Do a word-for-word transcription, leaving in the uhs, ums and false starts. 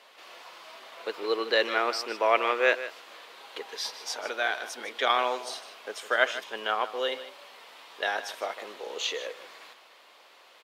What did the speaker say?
with a little dead mouse in the bottom of it. Get this side of that. That's McDonald's. That's fresh. It's Monopoly. That's fucking bullshit.